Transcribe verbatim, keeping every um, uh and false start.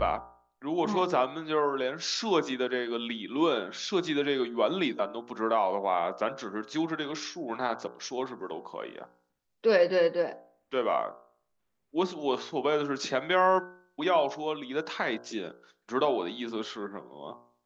吧？如果说咱们就是连设计的这个理论、嗯、设计的这个原理咱都不知道的话，咱只是揪着这个数，那怎么说是不是都可以啊？对对对，对吧？我我所谓的是前边不要说离得太近，你知道我的意思是什么吗？